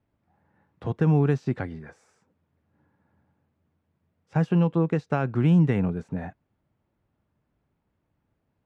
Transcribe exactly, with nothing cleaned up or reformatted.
とても嬉しい限りです。最初にお届けしたグリーンデイのですね、